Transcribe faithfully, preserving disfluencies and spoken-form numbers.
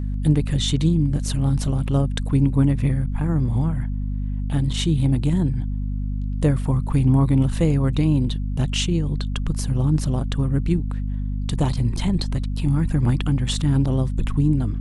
and because she deemed that Sir Launcelot loved Queen Guinevere paramour, and she him again. Therefore Queen Morgan le Fay ordained that shield to put Sir Launcelot to a rebuke, to that intent that King Arthur might understand the love between them.